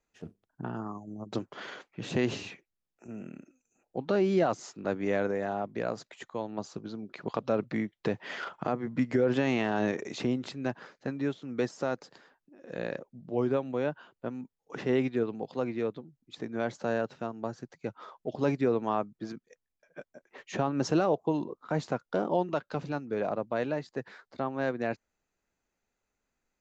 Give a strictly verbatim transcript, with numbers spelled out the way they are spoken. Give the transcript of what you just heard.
Ha, anladım. Bir şey hmm, o da iyi aslında bir yerde ya. Biraz küçük olması bizimki bu kadar büyük de. Abi bir göreceksin yani şeyin içinde sen diyorsun beş saat e, boydan boya ben şeye gidiyordum, okula gidiyordum. İşte üniversite hayatı falan bahsettik ya. Okula gidiyordum abi. Bizim şu an mesela okul kaç dakika? On dakika falan böyle arabayla işte tramvaya biner